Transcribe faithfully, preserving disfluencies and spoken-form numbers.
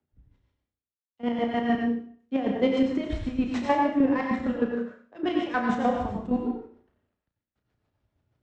En ja, deze tips die schrijf ik nu eigenlijk een beetje aan mezelf van toe.